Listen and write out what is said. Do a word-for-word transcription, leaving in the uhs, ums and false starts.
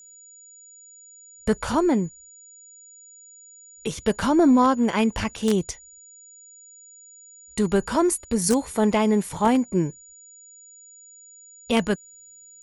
Bekommen. Ich bekomme morgen ein Paket. Du bekommst Besuch von deinen Freunden. Er bekommt